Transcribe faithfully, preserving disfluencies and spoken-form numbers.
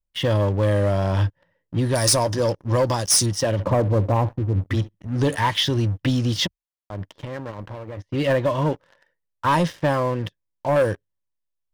show where uh, you guys all built robot suits out of cardboard boxes and beat, actually beat each other on camera on Polygon T V, and I go, oh, I found art